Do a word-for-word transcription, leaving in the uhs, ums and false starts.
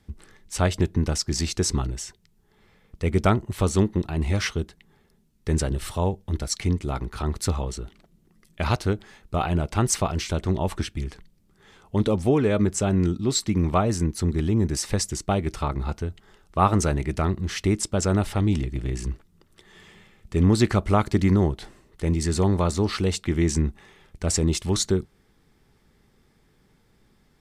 zeichneten das Gesicht des Mannes. Der Gedanken versunken einherschritt, denn seine Frau und das Kind lagen krank zu Hause. Er hatte bei einer Tanzveranstaltung aufgespielt. Und obwohl er mit seinen lustigen Weisen zum Gelingen des Festes beigetragen hatte, waren seine Gedanken stets bei seiner Familie gewesen. Den Musiker plagte die Not, denn die Saison war so schlecht gewesen, dass er nicht wusste,